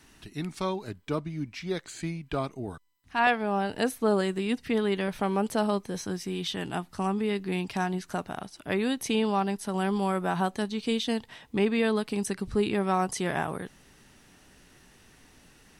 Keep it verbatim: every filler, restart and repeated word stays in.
to info at w g x c dot org. Hi everyone, it's Lily, the youth peer leader from Mental Health Association of Columbia Greene County's Clubhouse. Are you a teen wanting to learn more about health education? Maybe you're looking to complete your volunteer hours.